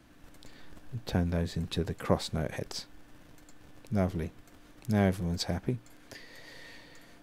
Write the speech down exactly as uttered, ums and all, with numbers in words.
and turn those into the cross note heads. Lovely. Now everyone's happy.